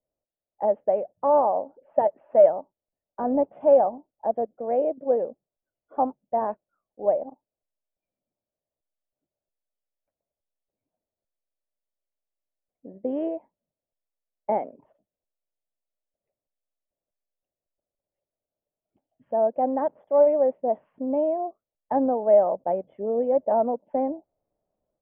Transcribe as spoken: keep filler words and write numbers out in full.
as they all set sail on the tail of a gray-blue humpback whale. The end. So again, that story was The Snail and the Whale by Julia Donaldson.